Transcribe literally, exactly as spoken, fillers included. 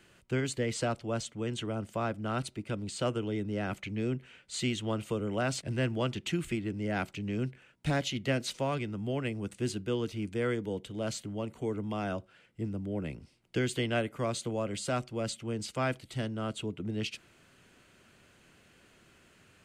Thursday, southwest winds around five knots, becoming southerly in the afternoon, seas one foot or less, and then one to two feet in the afternoon. Patchy dense fog in the morning with visibility variable to less than one quarter mile in the morning. Thursday night across the water, southwest winds five to ten knots will diminish